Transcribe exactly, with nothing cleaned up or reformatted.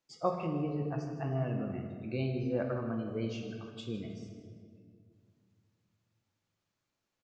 is often used as an argument against the urbanization of Chinese.